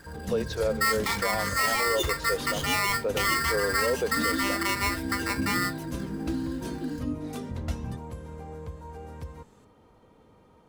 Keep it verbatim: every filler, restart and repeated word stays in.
Athletes who have a very strong anaerobic system, but a weaker aerobic system.